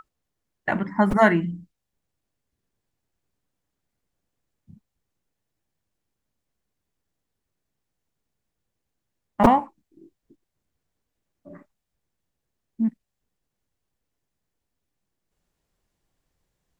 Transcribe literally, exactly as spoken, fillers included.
لا بتهزري. اه.